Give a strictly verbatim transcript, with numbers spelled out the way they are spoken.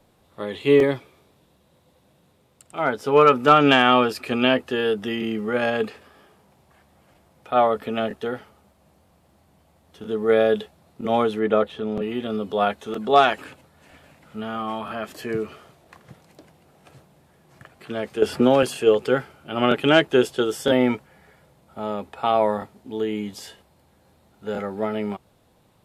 right here. Alright, so what I've done now is connected the red power connector to the red noise reduction lead and the black to the black. Now I have to connect this noise filter, and I'm going to connect this to the same uh, power leads that are running my